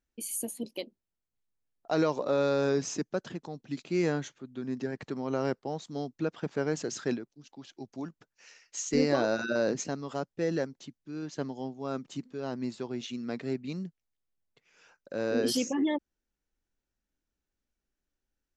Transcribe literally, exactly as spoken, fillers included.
Et si ça serait lequel? Alors, euh, c'est pas très compliqué, hein, je peux te donner directement la réponse. Mon plat préféré, ça serait le couscous au poulpe. Le C'est, quoi? euh, ça me rappelle un petit peu, ça me renvoie un petit peu à mes origines maghrébines. Euh, J'ai pas bien.